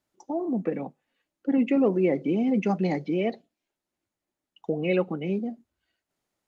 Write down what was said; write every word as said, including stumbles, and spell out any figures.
¿Cómo? Pero, pero yo lo vi ayer, yo hablé ayer con él o con ella.